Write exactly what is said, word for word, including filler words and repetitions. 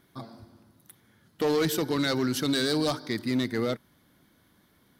Todo eso con una evolución de deudas que tiene que ver